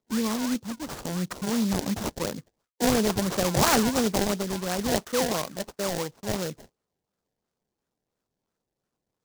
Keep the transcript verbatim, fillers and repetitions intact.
you are in a public school and clearly not interested. Or they're going to say, wow, you really validated the idea. Cool. That's very forward.